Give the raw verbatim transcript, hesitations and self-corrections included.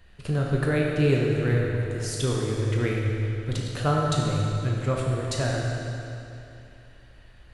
taken up a great deal of room with this story of a dream, but it clung to me and would often return.